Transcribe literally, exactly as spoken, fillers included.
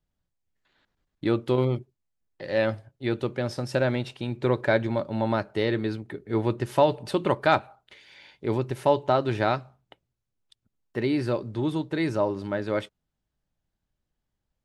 E eu tô, é, e eu tô pensando seriamente que em trocar de uma, uma matéria mesmo que eu vou ter falta. Se eu trocar, eu vou ter faltado já três, au- duas ou três aulas, mas eu acho